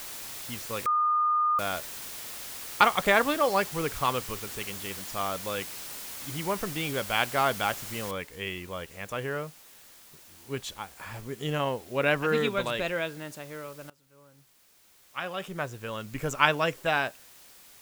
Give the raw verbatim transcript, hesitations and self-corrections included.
he's like that. I don't. Okay, I really don't like where the comic books have taken Jason Todd. Like, he went from being a bad guy back to being like a like anti-hero, which I, you know, whatever. I think he works like, better as an anti-hero than as a villain. I like him as a villain because I like that.